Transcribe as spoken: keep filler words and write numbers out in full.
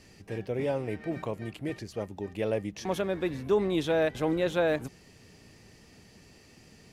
terytorialnej pułkownik Mieczysław Gurgielewicz. Możemy być dumni, że żołnierze